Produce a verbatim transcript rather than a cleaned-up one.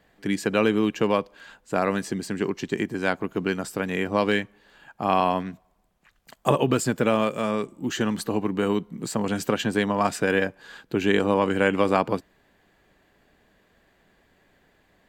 které se daly vylučovat. Zároveň si myslím, že určitě i ty zákroky byly na straně Jihlavy. A, ale obecně teda uh, už jenom z toho průběhu samozřejmě strašně zajímavá série, to, že Jihlava vyhraje dva zápasy